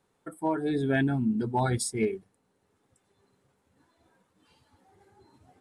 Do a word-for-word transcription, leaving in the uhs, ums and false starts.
"Not for his venom," the boy said.